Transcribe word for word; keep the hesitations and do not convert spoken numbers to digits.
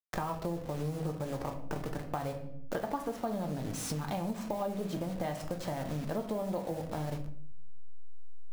un po' lungo quello proprio per fare la pasta sfoglia normalissima, è un foglio gigantesco, cioè rotondo o eh,